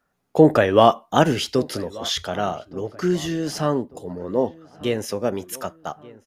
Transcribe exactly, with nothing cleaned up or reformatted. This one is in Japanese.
今回はある一つの星からろくじゅうさんこもの元素が見つかった。